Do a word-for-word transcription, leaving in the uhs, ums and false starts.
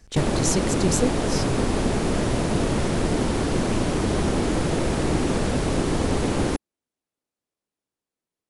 Chapter sixty-six.